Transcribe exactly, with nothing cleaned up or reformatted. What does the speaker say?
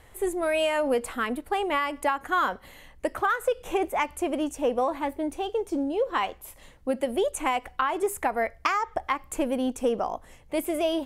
This is Maria with time to play mag dot com. The classic kids activity table has been taken to new heights with the V TEC iDiscover app activity table. This is a